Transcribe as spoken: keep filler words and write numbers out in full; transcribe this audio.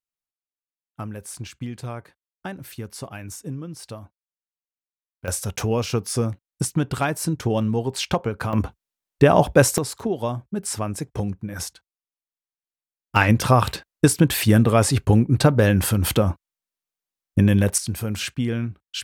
Am letzten Spieltag ein vier zu eins in Münster. Bester Torschütze ist mit dreizehn Toren Moritz Stoppelkamp, der auch bester Scorer mit zwanzig Punkten ist. Eintracht ist mit vierunddreißig Punkten Tabellenfünfter. In den letzten fünf Spielen